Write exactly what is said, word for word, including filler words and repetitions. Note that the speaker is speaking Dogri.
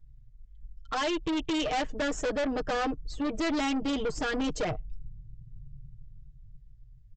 आई टी टी एफ दा सदर मकाम स्विट्जरलैंड दे लुसाने च ऐ।